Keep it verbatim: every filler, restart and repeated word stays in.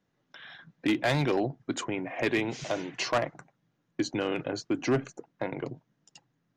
The angle between heading and track is known as the drift angle.